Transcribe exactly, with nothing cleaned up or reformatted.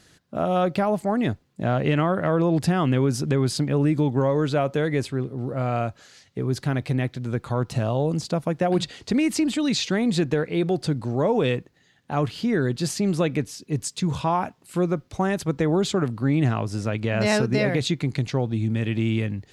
uh, California. Uh, in our, our little town, there was there was some illegal growers out there. I guess uh, it was kind of connected to the cartel and stuff like that. Which to me, it seems really strange that they're able to grow it out here. It just seems like it's it's too hot for the plants. But they were sort of greenhouses, I guess. Yeah, so the, I guess you can control the humidity and